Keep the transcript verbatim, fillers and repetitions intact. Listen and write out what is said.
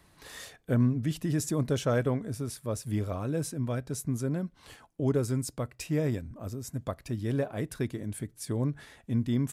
Ähm, wichtig ist die Unterscheidung, ist es was Virales im weitesten Sinne oder sind es Bakterien? Also es ist eine bakterielle eitrige Infektion. In dem